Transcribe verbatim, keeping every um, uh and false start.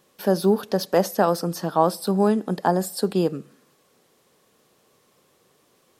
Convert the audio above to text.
versucht, das Beste aus uns herauszuholen und alles zu geben.